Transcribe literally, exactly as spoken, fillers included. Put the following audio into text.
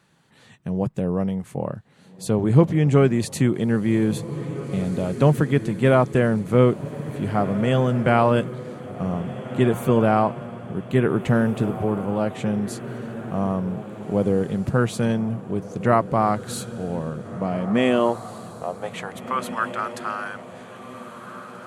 and what they're running for. So we hope you enjoy these two interviews, and uh, don't forget to get out there and vote. If you have a mail-in ballot, um, get it filled out or get it returned to the Board of Elections, um, whether in person with the drop box or by mail. Uh, make sure it's postmarked on time.